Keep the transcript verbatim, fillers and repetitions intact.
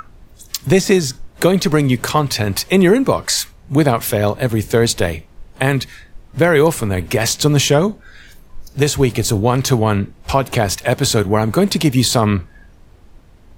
This is going to bring you content in your inbox without fail every Thursday. And very often there are guests on the show. This week it's a one-to-one podcast episode where I'm going to give you some